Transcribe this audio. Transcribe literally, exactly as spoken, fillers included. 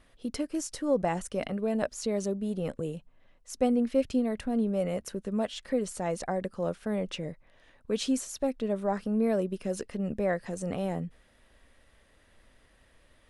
He took his tool basket and went upstairs obediently, spending fifteen or twenty minutes with the much-criticized article of furniture, which he suspected of rocking merely because it couldn't bear Cousin Anne.